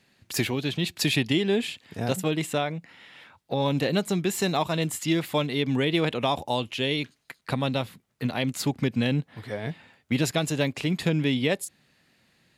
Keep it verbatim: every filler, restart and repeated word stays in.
psychotisch, nicht psychedelisch, ja. das wollte ich sagen. Und erinnert so ein bisschen auch an den Stil von eben Radiohead oder auch Alt J, kann man da in einem Zug mit nennen. Okay. Wie das Ganze dann klingt, hören wir jetzt.